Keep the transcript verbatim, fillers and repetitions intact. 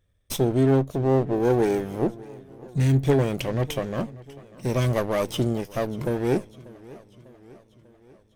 suubira okuba obuweweevu n'empewo entonotono era nga bwakinnyika ggobe